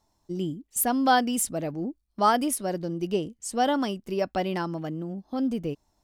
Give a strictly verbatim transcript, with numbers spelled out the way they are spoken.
ಲಿ ಸಂವಾದಿ ಸ್ವರವು ವಾದಿ ಸ್ವರದೊಂದಿಗೆ ಸ್ವರಮೈತ್ರಿಯ ಪರಿಣಾಮವನ್ನು ಹೊಂದಿದೆ.